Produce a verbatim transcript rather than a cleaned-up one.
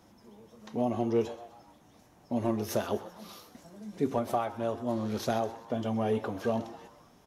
one hundred, one hundred thou. two point five mil, one hundred thou, depends on where you come from.